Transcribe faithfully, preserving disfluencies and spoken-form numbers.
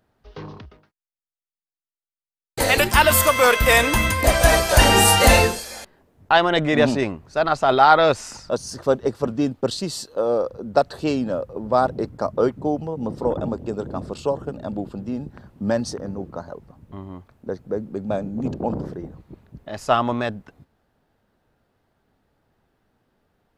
En dit alles gebeurt in... Ayman Agiria Singh, zijn salaris. Ik verdien precies uh, datgene waar ik kan uitkomen, mijn vrouw en mijn kinderen kan verzorgen en bovendien mensen in nood kan helpen. Mm-hmm. Dus ik ben, ik ben niet ontevreden. En samen met